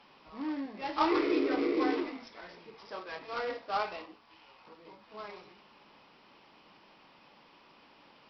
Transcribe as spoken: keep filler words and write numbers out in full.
Mm. You guys want to see your before it started? It's so good. Before it started.